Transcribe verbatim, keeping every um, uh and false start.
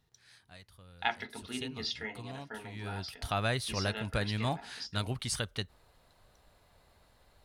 à être, être sur scène. Comment tu, euh, tu travailles sur l'accompagnement d'un groupe qui serait peut-être